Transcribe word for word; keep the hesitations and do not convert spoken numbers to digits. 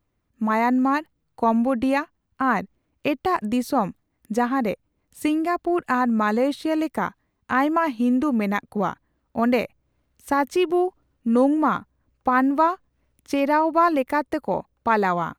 Myanmar, Cambodia ᱟᱨ ᱮᱴᱟᱜ ᱫᱤᱥᱚᱢ ᱡᱟᱦᱟᱸᱨᱮ ᱥᱤᱝᱜᱟᱯᱩᱨ ᱟᱨ ᱢᱟᱞᱚᱭᱮᱥᱤᱭᱟ ᱞᱮᱠᱟ ᱟᱭᱢᱟ ᱦᱤᱱᱫᱩ ᱢᱮᱱᱟᱜ ᱠᱚᱣᱟ, ᱚᱸᱰᱮ ᱥᱟᱪᱤᱵᱩ ᱱᱳᱝᱢᱟ ᱯᱟᱱᱵᱟ ᱪᱮᱨᱟᱣᱵᱟ ᱞᱮᱠᱟᱛᱮᱠᱚ ᱯᱟᱞᱟᱣᱟ ᱾